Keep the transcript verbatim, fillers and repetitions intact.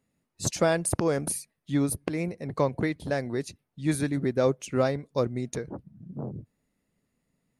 Strand's poems use plain and concrete language, usually without rhyme or meter.